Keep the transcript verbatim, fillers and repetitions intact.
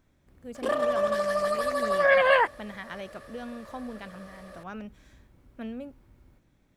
คือฉันไม่รู้หรอกมันไม่ได้มีปัญหาอะไรกับเรื่องข้อมูลการทำงานแต่ว่ามันมันไม่